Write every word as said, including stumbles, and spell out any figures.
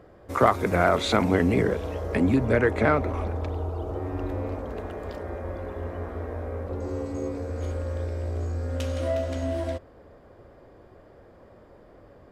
Crocodile somewhere near it, and you'd better count on it.